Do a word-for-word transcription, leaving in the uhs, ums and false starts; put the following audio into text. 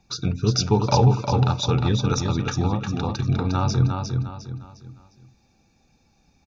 in Würzburg auf und absolvierte das Abitur am dortigen Gymnasium.